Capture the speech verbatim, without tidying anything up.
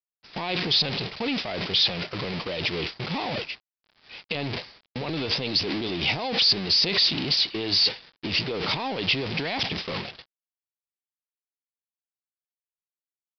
five percent to twenty-five percent are going to graduate from college. And one of the things that really helps in the sixties is if you go to college, you have a draft deferment.